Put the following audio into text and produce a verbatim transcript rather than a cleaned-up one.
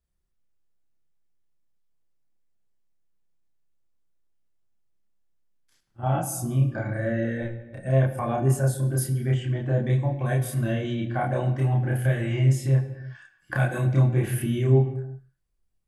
Ah, sim, cara. É, é, falar desse assunto assim, de investimento é bem complexo, né? E cada um tem uma preferência, cada um tem um perfil.